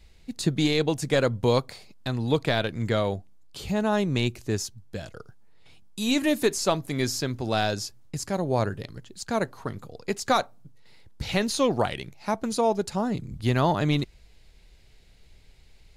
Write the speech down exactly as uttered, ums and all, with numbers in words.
to be able to get a book and look at it and go, can I make this better? Even if it's something as simple as, it's got a water damage, it's got a crinkle, it's got pencil writing, happens all the time, you know? I mean,